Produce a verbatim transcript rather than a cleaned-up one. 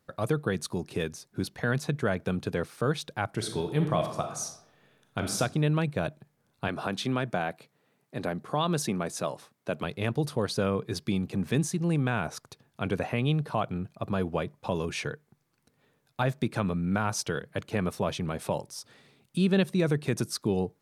other grade school kids whose parents had dragged them to their first after-school improv class. I'm sucking in my gut, I'm hunching my back, and I'm promising myself that my ample torso is being convincingly masked under the hanging cotton of my white polo shirt. I've become a master at camouflaging my faults, even if the other kids at school